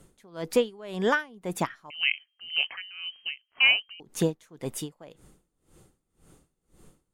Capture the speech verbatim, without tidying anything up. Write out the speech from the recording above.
除了这一位 Line 的假好友接触的机会。